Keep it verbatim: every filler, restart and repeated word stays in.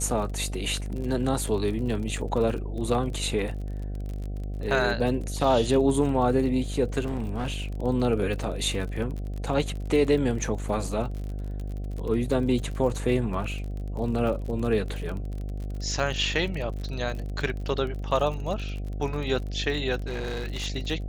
saat işte, işte nasıl oluyor bilmiyorum, hiç o kadar uzağım ki şeye. Ee, ben sadece uzun vadeli bir iki yatırımım var. Onları böyle ta- şey yapıyorum. Takip de edemiyorum çok fazla. O yüzden bir iki portföyüm var. Onlara onlara yatırıyorum. Sen şey mi yaptın yani, kriptoda bir param var, bunu ya, şey ya, e, işleyecek